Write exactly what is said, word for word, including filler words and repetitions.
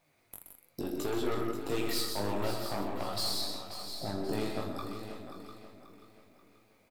The desert takes all that from us one day only.